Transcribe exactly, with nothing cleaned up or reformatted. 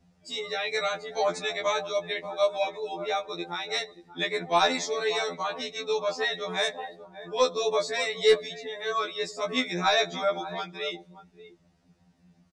जी जाएंगे। रांची पहुंचने के बाद जो अपडेट होगा वो अब वो भी आपको दिखाएंगे। लेकिन बारिश हो रही है और बाकी की दो बसें जो है वो दो बसें ये पीछे हैं और ये सभी विधायक जो है मुख्यमंत्री